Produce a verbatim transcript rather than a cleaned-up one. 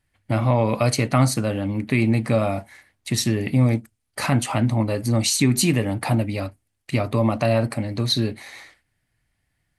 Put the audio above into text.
然后而且当时的人对那个就是因为看传统的这种《西游记》的人看的比较比较多嘛，大家可能都是